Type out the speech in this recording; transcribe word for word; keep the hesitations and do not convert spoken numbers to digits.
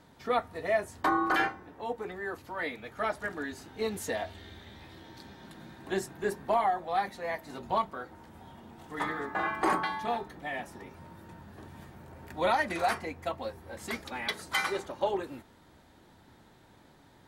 truck that has an open rear frame. The crossmember is inset. This, this bar will actually act as a bumper for your tow capacity. What I do, I take a couple of uh, C-clamps just to hold it in